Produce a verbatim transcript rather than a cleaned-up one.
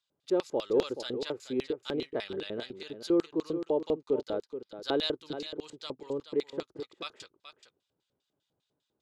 Follow खर्चांच्या feed आणि टाइमलाइनांचेर चड करून पॉपअप करतात जाल्यार तुमची पोस्ट पळोवन प्रेक्षक थकपाक शकतात.